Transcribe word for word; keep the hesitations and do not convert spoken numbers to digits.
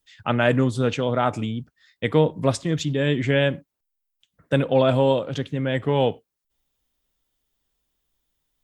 a najednou se začalo hrát líp. Jako vlastně mi přijde, že ten Oleho, řekněme, jako